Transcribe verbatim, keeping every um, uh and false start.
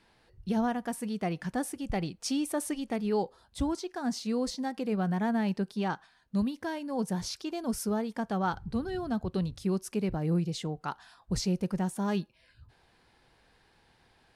柔らかすぎたり硬すぎたり小さすぎたりを長時間使用しなければならないときや、飲み会の座敷での座り方はどのようなことに気をつければよいでしょうか。教えてください。